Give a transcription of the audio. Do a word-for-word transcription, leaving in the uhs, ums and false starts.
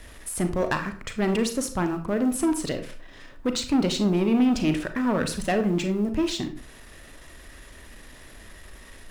Simple act renders the spinal cord insensitive, which condition may be maintained for hours without injuring the patient.